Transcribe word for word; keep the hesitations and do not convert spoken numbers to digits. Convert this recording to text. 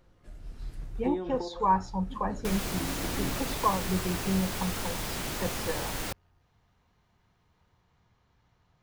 Bien qu'il soit son troisième fils, il toutefois le désigne comme son successeur.